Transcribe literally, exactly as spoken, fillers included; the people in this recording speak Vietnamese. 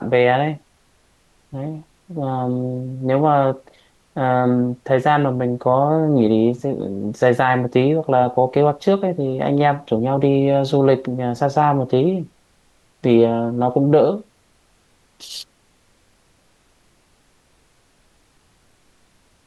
bè đấy. Đấy. Ờm, nếu mà ờm, thời gian mà mình có nghỉ lý dài dài một tí hoặc là có kế hoạch trước ấy, thì anh em rủ nhau đi ờ, du lịch ờ, xa xa một tí thì ờ, nó cũng đỡ.